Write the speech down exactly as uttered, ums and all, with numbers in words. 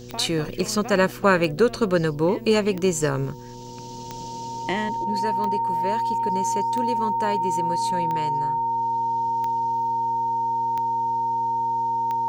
Ils sont à la fois avec d'autres bonobos et avec des hommes. Nous avons découvert qu'ils connaissaient tout l'éventail des émotions humaines.